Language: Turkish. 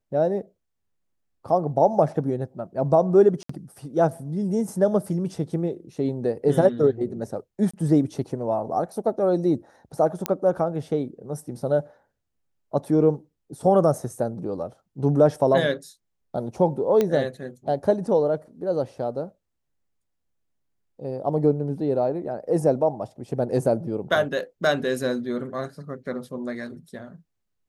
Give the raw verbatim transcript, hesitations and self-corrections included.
Yani kanka bambaşka bir yönetmen. Ya ben böyle bir çekim, ya bildiğin sinema filmi çekimi şeyinde. Ezel de öyleydi Hmm. mesela. Üst düzey bir çekimi vardı. Arka Sokaklar öyle değil. Mesela Arka Sokaklar kanka şey nasıl diyeyim sana, atıyorum sonradan seslendiriyorlar. Dublaj falan. Evet. Hani çok o yüzden Evet, evet. yani kalite olarak biraz aşağıda. Ee, ama gönlümüzde yeri ayrı. Yani Ezel bambaşka bir şey. Ben Ezel diyorum kanka. Ben de ben de Ezel diyorum. Arka sokakların sonuna geldik ya.